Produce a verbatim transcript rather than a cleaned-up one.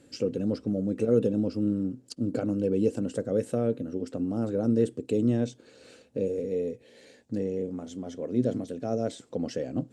pues lo tenemos como muy claro, tenemos un, un canon de belleza en nuestra cabeza, que nos gustan más grandes, pequeñas, eh, de más, más gorditas, más delgadas, como sea, ¿no?